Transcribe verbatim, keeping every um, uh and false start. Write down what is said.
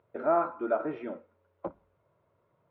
Rare de la région.